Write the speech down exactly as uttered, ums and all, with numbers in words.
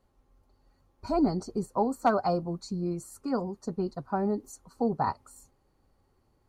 Pennant is also able to use skill to beat opponents' fullbacks.